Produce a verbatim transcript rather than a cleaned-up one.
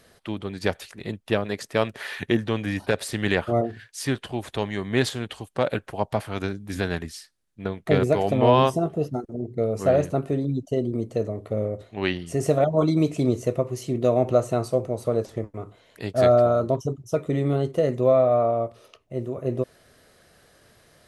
tout dans des articles internes, externes, elle donne des étapes similaires. Ouais, Si elle trouve, tant mieux. Mais si elle ne trouve pas, elle ne pourra pas faire de- des analyses. Donc, euh, pour exactement, oui, c'est moi, un peu ça. Donc, euh, ça oui, reste un peu limité, limité. Donc, euh, oui, c'est c'est vraiment limite, limite. C'est pas possible de remplacer à cent pour cent l'être humain. Euh, exactement. donc, c'est pour ça que l'humanité, elle doit, elle doit, elle doit